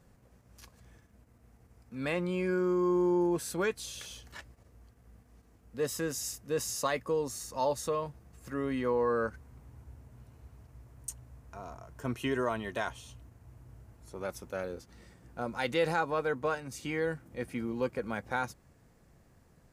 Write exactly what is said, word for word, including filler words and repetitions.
Menu switch. This is this cycles also through your uh, computer on your dash. So that's what that is. Um, I did have other buttons here. If you look at my past